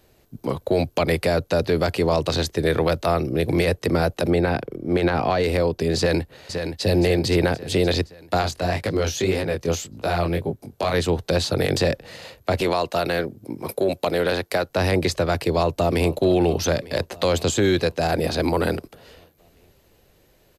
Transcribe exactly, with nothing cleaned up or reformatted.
kumppani käyttäytyy väkivaltaisesti, niin ruvetaan niin kuin miettimään, että minä, minä aiheutin sen, sen, sen niin siinä, siinä sitten päästään ehkä myös siihen, että jos tämä on niin kuin parisuhteessa, niin se väkivaltainen kumppani yleensä käyttää henkistä väkivaltaa, mihin kuuluu se, että toista syytetään ja semmoinen